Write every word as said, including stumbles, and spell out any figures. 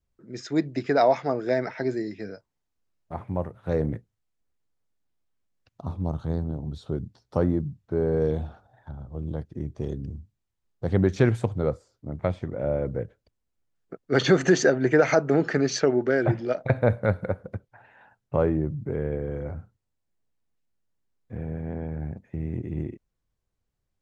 مسودي كده او احمر غامق، حاجه زي كده. احمر غامق. احمر غامق ومسود. طيب آه، هقول لك ايه تاني. لكن بيتشرب سخن بس ما ينفعش يبقى بارد. ما شفتش قبل كده حد ممكن يشربه بارد، لا. طيب آه، آه، ايه ايه